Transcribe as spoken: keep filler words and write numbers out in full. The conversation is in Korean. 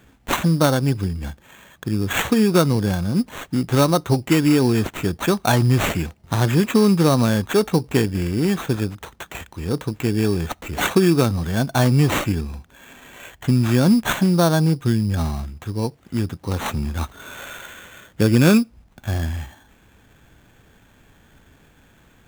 찬바람이 불면, 그리고 소유가 노래하는 이 드라마 도깨비의 오에스티였죠. I Miss You. 아주 좋은 드라마였죠. 도깨비. 소재도 독특했고요. 도깨비의 오에스티. 소유가 노래한 I Miss You. 김지연 찬바람이 불면 두 곡 이어 듣고 왔습니다. 여기는 에,